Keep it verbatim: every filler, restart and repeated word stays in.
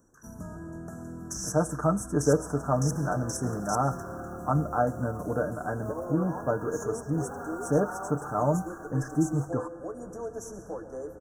Das heißt, du kannst dir Selbstvertrauen nicht in einem Seminar aneignen oder in einem Buch, weil du etwas liest. Selbstvertrauen entsteht nicht durch